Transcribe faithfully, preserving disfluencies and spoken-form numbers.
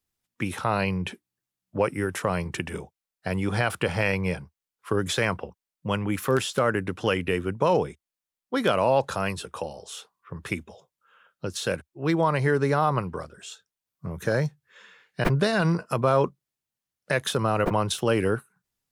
behind what you're trying to do, and you have to hang in. For example, when we first started to play David Bowie, we got all kinds of calls from people that said, we want to hear the Allman Brothers, okay? And then about X amount of months later,